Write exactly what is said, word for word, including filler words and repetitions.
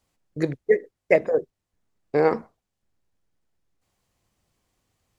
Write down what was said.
Gebirgskette. Ja.